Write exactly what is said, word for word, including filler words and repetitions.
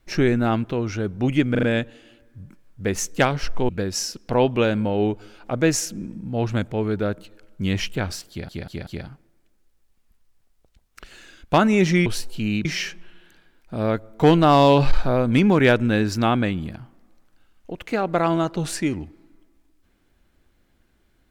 Čuje nám to, že budeme bez ťažko, bez problémov a bez, môžeme povedať, nešťastia. Pán Ježiš konal mimoriadne znamenia. Odkiaľ bral na to silu?